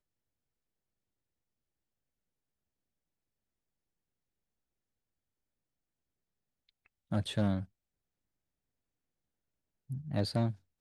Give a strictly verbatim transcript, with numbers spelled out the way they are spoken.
अच्छा। ऐसा।